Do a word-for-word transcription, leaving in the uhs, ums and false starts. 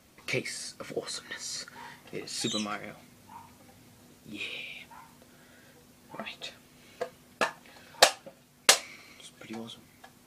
case of awesomeness is Super Mario. Yeah. Right. It's pretty awesome.